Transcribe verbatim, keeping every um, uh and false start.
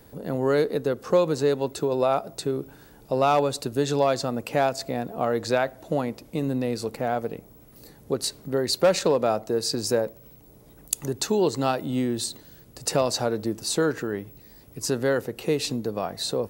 And we're, the probe is able to allow, to allow us to visualize on the CAT scan our exact point in the nasal cavity. What's very special about this is that the tool is not used to tell us how to do the surgery. It's a verification device. So if